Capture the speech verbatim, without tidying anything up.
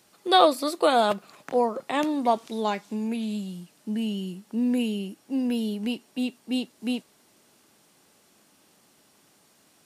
No, subscribe or end up like me, me, me, me, beep, beep, beep, beep.